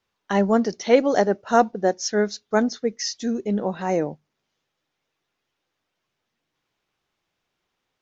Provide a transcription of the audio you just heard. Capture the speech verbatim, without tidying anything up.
I want a table at a pub that serves Brunswick stew in Ohio.